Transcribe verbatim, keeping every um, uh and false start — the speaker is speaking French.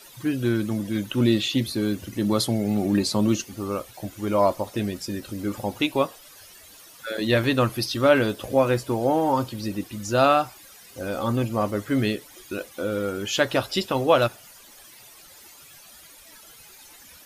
plus de donc de tous les chips, euh, toutes les boissons ou les sandwichs qu'on peut, qu'on pouvait leur apporter, mais c'est des trucs de franc prix quoi. Il euh, y avait dans le festival euh, trois restaurants, un qui faisait des pizzas, euh, un autre je me rappelle plus, mais euh, chaque artiste en gros à la